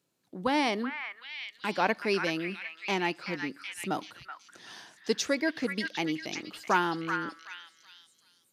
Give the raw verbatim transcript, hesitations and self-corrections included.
when I got a craving and I couldn't smoke. The trigger could be anything from